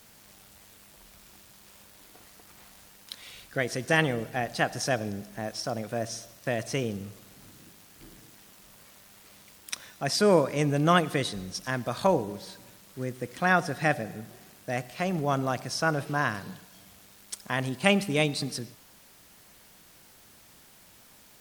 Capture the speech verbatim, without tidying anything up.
Great, so Daniel uh, chapter seven, uh, starting at verse thirteen. I saw in the night visions, and behold, with the clouds of heaven, there came one like a son of man, and he came to the ancients of